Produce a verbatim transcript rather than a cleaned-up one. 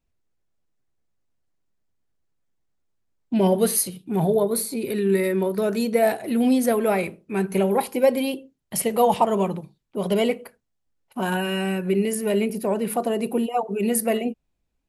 ما هو بصي ما هو بصي الموضوع دي ده له ميزه وله عيب. ما انت لو رحت بدري اصل الجو حر برضه، واخده بالك؟ فبالنسبه اللي انت تقعدي الفتره دي كلها، وبالنسبه اللي انت